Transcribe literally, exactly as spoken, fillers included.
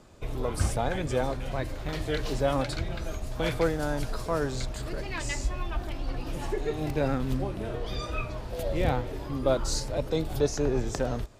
Love Simon's out. Black Panther is out. twenty forty-nine Cars Tricks. And um, yeah, but I think this is. Um,